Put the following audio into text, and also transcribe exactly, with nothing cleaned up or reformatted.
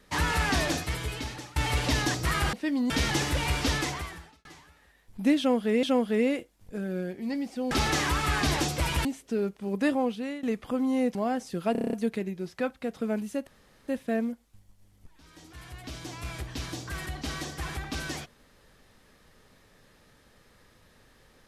Féministe. Dégenré, genré, euh, une émission pour déranger les premiers mois sur Radio Kaléidoscope quatre-vingt-dix-sept F M.